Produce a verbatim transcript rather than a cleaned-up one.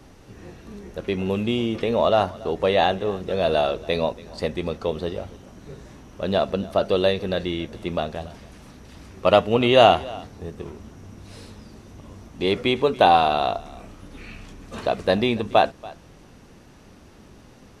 Tapi mengundi tengoklah keupayaan tu, janganlah tengok sentimen kaum saja. Banyak faktor lain kena dipertimbangkan. Para pengundi lah. Itu. D A P pun tak tak bertanding tempat